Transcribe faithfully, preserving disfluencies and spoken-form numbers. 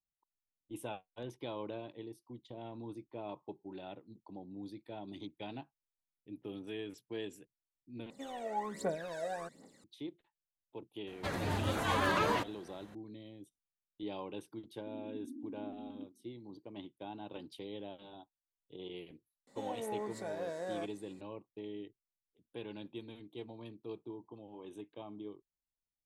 Y sabes que ahora él escucha música popular como música mexicana. Entonces, pues, no chip, porque pues él escucha los álbumes y ahora escucha es pura, sí, música mexicana, ranchera, eh, como este, como Tigres del Norte, pero no entiendo en qué momento tuvo como ese cambio.